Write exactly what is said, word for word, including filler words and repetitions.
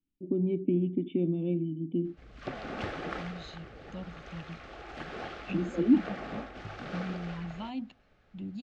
Premier pays que tu aimerais visiter? Moi, j'adore l'Italie. Je Le sais. le la vibe de